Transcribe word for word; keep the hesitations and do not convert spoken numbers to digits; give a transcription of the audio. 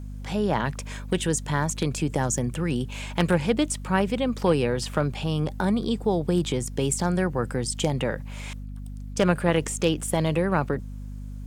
Pay Act, which was passed in two thousand three and prohibits private employers from paying unequal wages based on their workers' gender. Democratic State Senator Robert